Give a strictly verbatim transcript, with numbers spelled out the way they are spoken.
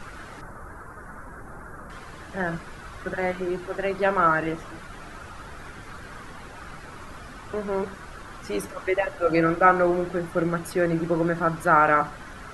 Eh, potrei, potrei chiamare, sì. Mhm. Sì, sto vedendo che non danno comunque informazioni tipo come fa Zara.